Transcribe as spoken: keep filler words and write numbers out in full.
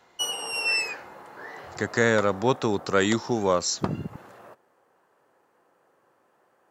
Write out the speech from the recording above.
какая работа у троих у вас